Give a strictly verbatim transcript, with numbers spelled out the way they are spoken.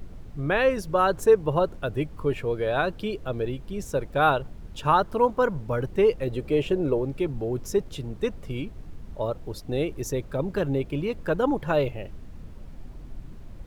मैं इस बात से बहुत अधिक खुश हो गया कि अमेरिकी सरकार छात्रों पर बढ़ते एजुकेशन लोन के बोझ से चिंतित थी और उसने इसे कम करने के लिए कदम उठाए हैं।